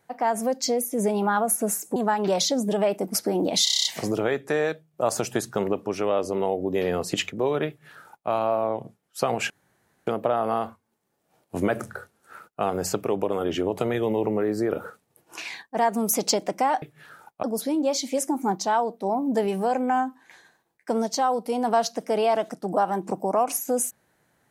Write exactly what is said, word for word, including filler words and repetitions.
Казва, че се занимава с Иван Гешев. Здравейте, господин Гешев. Здравейте. Аз също искам да пожелая за много години на всички българи. А, само ще направя една вметка. А, не са преобърнали живота ми и го нормализирах. Радвам се, че е така. Господин Гешев, искам в началото да ви върна към началото и на вашата кариера като главен прокурор с